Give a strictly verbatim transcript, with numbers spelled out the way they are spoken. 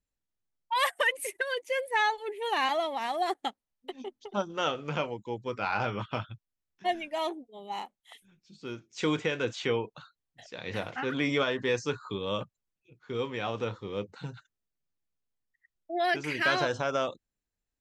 我真猜不出来了，完了。那那那我公布答案吧，那你告诉我吧。就是秋天的秋。想一下，这另外一边是禾，禾苗的禾，我就是你刚靠！才猜到